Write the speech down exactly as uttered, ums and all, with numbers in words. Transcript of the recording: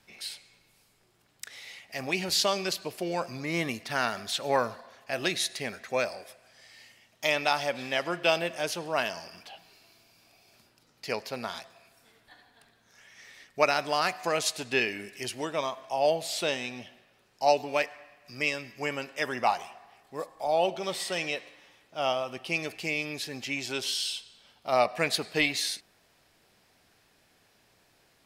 And we have sung this before many times, or at least ten or twelve. And I have never done it as a round till tonight. What I'd like for us to do is we're going to all sing all the way, men, women, everybody. We're all going to sing it, uh, the King of Kings and Jesus, uh, Prince of Peace.